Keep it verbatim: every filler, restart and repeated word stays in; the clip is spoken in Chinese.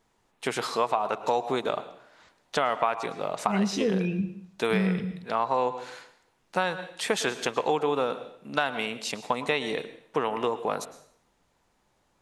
就是合法的、高贵的、正儿八经的法兰西人。对，嗯、然后，但确实整个欧洲的难民情况应该也不容乐观。